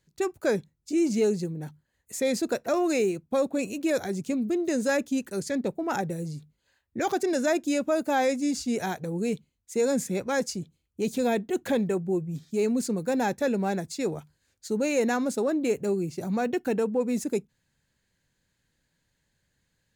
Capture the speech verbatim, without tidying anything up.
tufkar jijiyar jimna. Sai suka ɗaure farkon igiyar a jikin bindin zaki, ƙarshenta kuma a daji. Lokacin da zaki ya farka ya ji shi a ɗaure, sai ransa ya ɓaci, ya kira dukkan dabbobi ya yi musu magana ta lumana cewa su bayyana masa wanda ya ɗaure shi, amma duka dabbobi suka